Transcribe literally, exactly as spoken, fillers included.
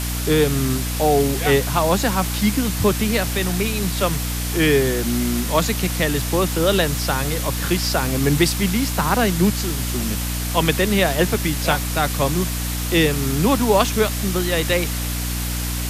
øhm, og ja. øh, har også haft kigget på det her fænomen, som øh, også kan kaldes både fædrelandssange og krigssange. Men hvis vi lige starter i nutiden, Sune, og med den her alfabetsang, ja. der er kommet. Øh, nu har du også hørt den, ved jeg, i dag.